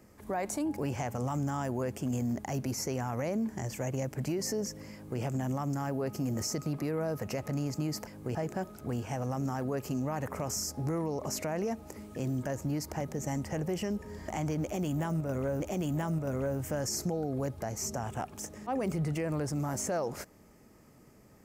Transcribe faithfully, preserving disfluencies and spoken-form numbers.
Rating. We have alumni working in A B C R N as radio producers. We have an alumni working in the Sydney Bureau of a Japanese newspaper. We have alumni working right across rural Australia in both newspapers and television, and in any number of, any number of uh, small web-based startups. I went into journalism myself.